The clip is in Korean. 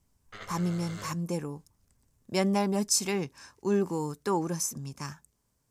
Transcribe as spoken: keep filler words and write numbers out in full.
밤이면 밤대로 몇 날 며칠을 울고 또 울었습니다.